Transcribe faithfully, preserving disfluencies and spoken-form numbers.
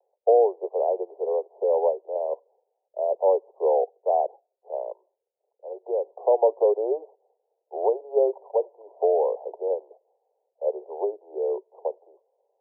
all the different items that are on sale right now at art scroll dot com. And again, promo code is radio twenty-four. Again, that is radio twenty-four.